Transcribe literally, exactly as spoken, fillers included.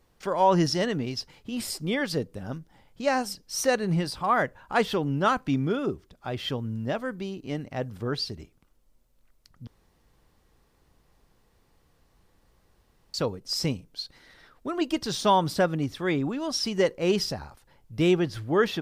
for all his enemies. He sneers at them. He has said in his heart, I shall not be moved. I shall never be in adversity. So it seems. When we get to Psalm seventy-three, we will see that Asaph, David's worship